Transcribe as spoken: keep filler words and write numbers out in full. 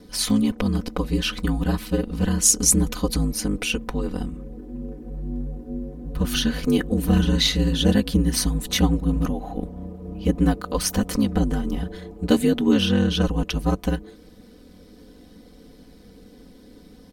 sunie ponad powierzchnią rafy wraz z nadchodzącym przypływem. Powszechnie uważa się, że rekiny są w ciągłym ruchu, jednak ostatnie badania dowiodły, że żarłaczowate